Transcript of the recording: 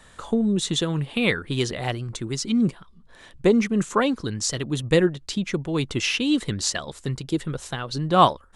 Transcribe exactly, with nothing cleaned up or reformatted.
combs his own hair, he is adding to his income. Benjamin Franklin said it was better to teach a boy to shave himself than to give him a thousand dollars.